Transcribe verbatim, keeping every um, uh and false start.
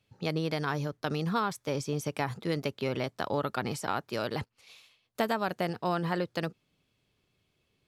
ja niiden aiheuttamiin haasteisiin sekä työntekijöille että organisaatioille. Tätä varten olen hälyttänyt